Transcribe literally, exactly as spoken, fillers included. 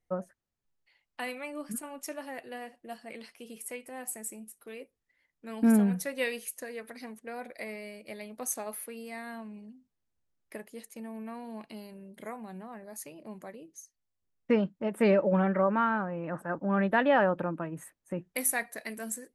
A mí me gustan mucho los, los, los, los que dijiste ahorita de Assassin's Creed. Me gusta Mm, mucho. Yo he visto, yo por ejemplo, eh, el año pasado fui a, mm, creo que ellos tienen uno en Roma, ¿no? Algo así, o en París. sí, eh, sí, uno en Roma, eh, o sea, uno en Italia y otro en París, sí. Exacto, entonces